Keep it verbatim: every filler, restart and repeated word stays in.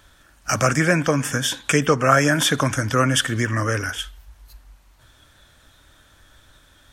A partir de entonces, Kate O'Brien se concentró en escribir novelas.